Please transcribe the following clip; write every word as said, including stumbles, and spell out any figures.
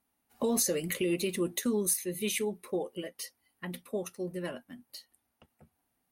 Also included were tools for Visual Portlet and portal development.